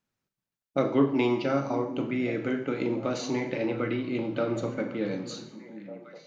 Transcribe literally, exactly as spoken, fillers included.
A good ninja ought to be able to impersonate anybody in terms of appearance.